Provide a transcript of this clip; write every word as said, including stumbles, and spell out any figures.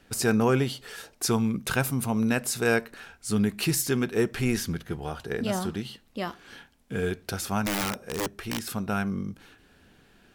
Du hast ja neulich zum Treffen vom Netzwerk so eine Kiste mit L Ps mitgebracht, erinnerst ja. du dich? Ja. Äh, das waren ja L Ps von deinem